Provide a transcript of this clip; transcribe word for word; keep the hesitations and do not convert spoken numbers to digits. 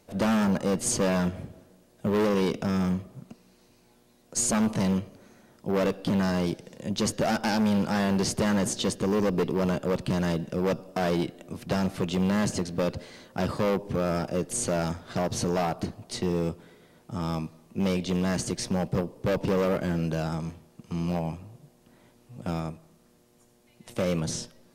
Done, it's uh, really uh, something. What can I just? I, I mean, I understand it's just a little bit. What, I, what can I? What I've done for gymnastics, but I hope uh, it uh, helps a lot to um, make gymnastics more po popular and um, more uh, famous.